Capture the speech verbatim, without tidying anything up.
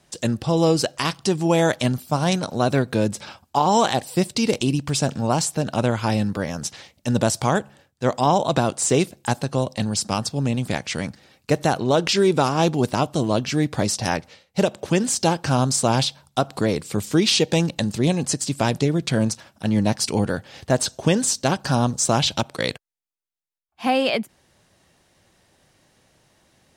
and polos, activewear, and fine leather goods, all at fifty to eighty percent less than other high-end brands. And the best part? They're all about safe, ethical, and responsible manufacturing. Get that luxury vibe without the luxury price tag. Hit up quince.com slash upgrade for free shipping and three sixty-five day returns on your next order. That's quince.com slash upgrade. Hey, it's